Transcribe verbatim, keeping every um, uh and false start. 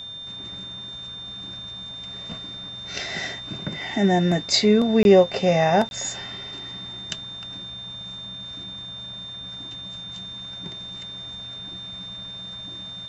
And then the two wheel caps.